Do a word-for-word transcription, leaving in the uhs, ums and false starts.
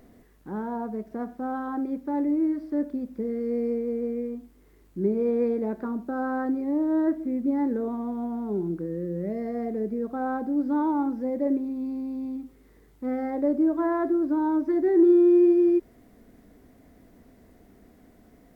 Avec sa femme il fallut se quitter, mais la campagne fut bien longue, elle dura douze ans et demi, elle dura douze ans et demi.